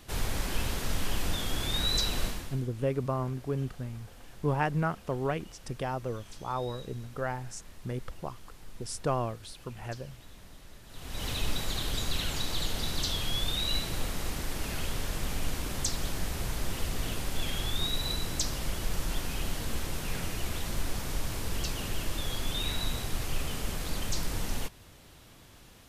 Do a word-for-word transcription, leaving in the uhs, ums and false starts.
and the vagabond Gwynplaine, who had not the right to gather a flower in the grass, may pluck the stars from heaven.